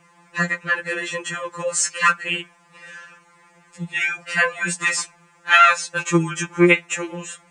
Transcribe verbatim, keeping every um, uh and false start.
Packet manipulation tool called Scapy. You can use this as a tool to create tools.